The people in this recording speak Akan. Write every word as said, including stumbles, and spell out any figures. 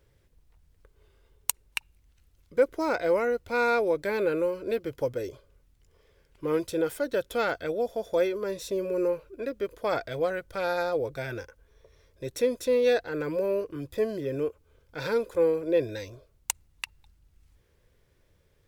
Bepɔ a ɛware paa wɔ Ghana no ne bepɔ bɛn? Mount Afadjato a ɛwɔ Hɔhɔe mansin mu no ne bepɔ a ɛware paa wɔ Ghana. Ne tenten yɛ anammɔn mpem mmienu ahankron ne nnan.